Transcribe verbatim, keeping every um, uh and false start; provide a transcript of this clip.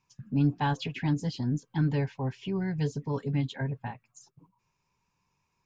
mean faster transitions and therefore fewer visible image artifacts.